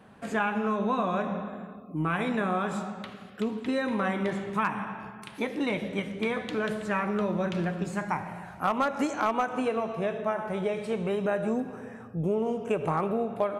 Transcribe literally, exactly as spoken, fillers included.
ચારનો વર્ગ minus two કે minus five એટલે કે કે પ્લસ ચારનો વર્ગ લખી શકાય। આમાંથી આમાંથી એનો ફેરફાર થઈ જાય છે, બે બાજુ ગુણું કે ભાંગવું પણ